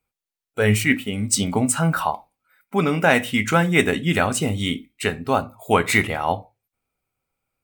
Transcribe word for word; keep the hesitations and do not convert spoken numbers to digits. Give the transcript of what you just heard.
本视频仅供参考，不能代替专业的医疗建议、诊断或治疗。